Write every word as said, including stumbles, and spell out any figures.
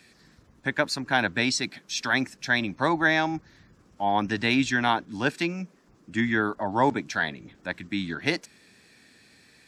Pick up some kind of basic strength training program. On the days you're not lifting, do your aerobic training. That could be your HIIT.